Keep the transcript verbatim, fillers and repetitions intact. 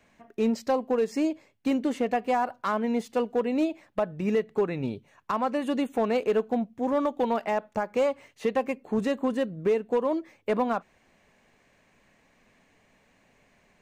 Install করেছি কিন্তু সেটাকে আর আনইনস্টল করিনি বা ডিলিট করিনি। আমাদের যদি ফোনে এরকম পুরনো কোনো অ্যাপ থাকে সেটাকে খুঁজে খুঁজে বের করুন এবং